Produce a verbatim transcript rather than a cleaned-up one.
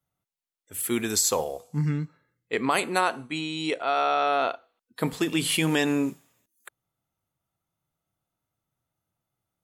the food of the soul. Mm-hmm. It might not be uh, completely human